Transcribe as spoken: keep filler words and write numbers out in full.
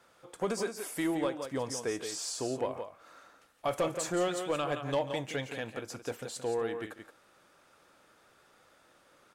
What does it feel like to be on stage sober? I've done tours when I had not been drinking, but it's a different story.